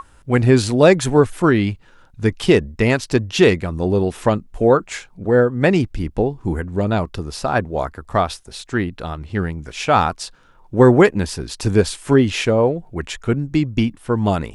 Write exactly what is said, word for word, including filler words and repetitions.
When his legs were free, the kid danced a jig on the little front porch, where many people who had run out to the sidewalk across the street on hearing the shots were witnesses to this free show which couldn't be beat for money.